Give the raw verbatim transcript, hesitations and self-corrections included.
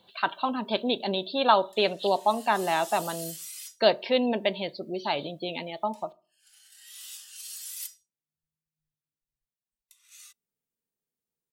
ขัดข้องทางเทคนิคอันนี้ที่เราเตรียมตัวป้องกันแล้วแต่มันเกิดขึ้นมันเป็นเหตุสุดวิสัยจริงๆอันนี้ต้องขอ